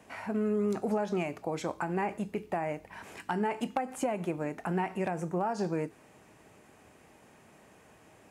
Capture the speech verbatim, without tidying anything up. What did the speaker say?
увлажняет кожу, она и питает, она и подтягивает, она и разглаживает.